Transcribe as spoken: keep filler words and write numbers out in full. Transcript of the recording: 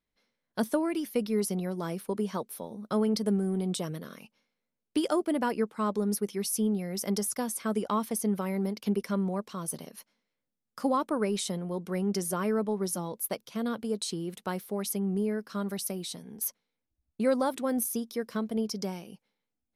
Authority figures in your life will be helpful, owing to the moon in Gemini. Be open about your problems with your seniors and discuss how the office environment can become more positive. Cooperation will bring desirable results that cannot be achieved by forcing mere conversations. Your loved ones seek your company today.